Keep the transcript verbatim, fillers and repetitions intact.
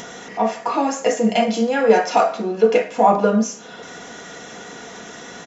Of course, as an engineer, we are taught to look at problems